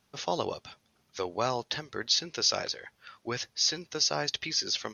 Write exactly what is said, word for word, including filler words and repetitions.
The follow-up, "The Well-Tempered Synthesizer", with synthesized pieces from